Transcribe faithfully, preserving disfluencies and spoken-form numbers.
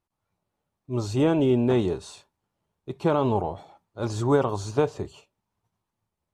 Meẓyan yenna-as: Kker ad nruḥ, ad zwireɣ sdat-k.